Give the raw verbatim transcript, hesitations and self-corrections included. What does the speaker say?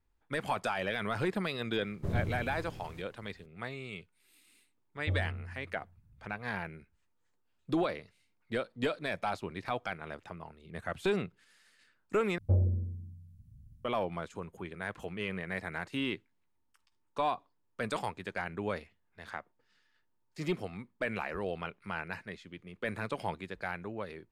ไม่พอใจแล้วกันว่าเฮ้ยทำไมเงินเดือนรายได้เจ้าของเยอะทำไมถึงไม่ไม่แบ่งให้กับพนักงานด้วยเยอะเยอะในอัตราส่วนที่เท่ากันอะไรทำนองนี้นะครับซึ่งเรื่องนี้เรามาชวนคุยกันได้ผมเองเนี่ยในฐานะที่ก็เป็นเจ้าของกิจการด้วยนะครับจริงๆผมเป็นหลายโรมามานะในชีวิตนี้เป็นทั้งเจ้าของกิจการด้วย